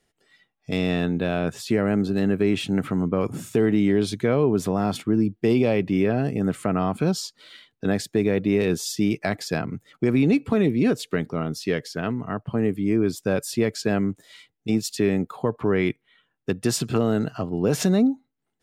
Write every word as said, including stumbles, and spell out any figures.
And uh, C R M is an innovation from about thirty years ago. It was the last really big idea in the front office. The next big idea is C X M. We have a unique point of view at Sprinklr on C X M. Our point of view is that C X M needs to incorporate the discipline of listening